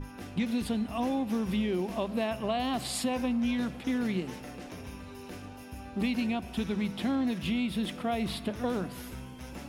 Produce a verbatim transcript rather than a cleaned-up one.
gives us an overview of that last seven-year period leading up to the return of Jesus Christ to earth